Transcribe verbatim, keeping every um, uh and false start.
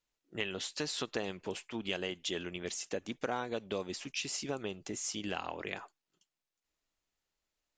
Nello stesso tempo studia legge all'Università di Praga dove successivamente si laurea.